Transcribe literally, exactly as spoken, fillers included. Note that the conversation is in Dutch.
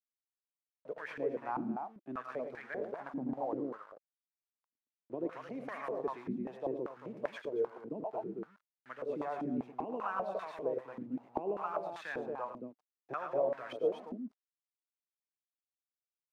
de originele naam, en dat ging ik weg, echt een mooie oorlog. Wat ik liever had gezien, is dat het niet was gebeurd om dat te doen, maar dat ze juist in die allerlaatste aflevering, in die allerlaatste scène, dat Hellbound daar stond,